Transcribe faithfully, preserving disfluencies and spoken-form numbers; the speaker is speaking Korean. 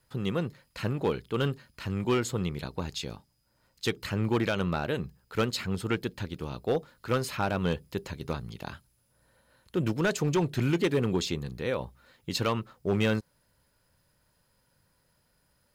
손님은 단골 또는 단골 손님이라고 하지요. 즉 단골이라는 말은 그런 장소를 뜻하기도 하고 그런 사람을 뜻하기도 합니다. 또 누구나 종종 들르게 되는 곳이 있는데요. 이처럼 오면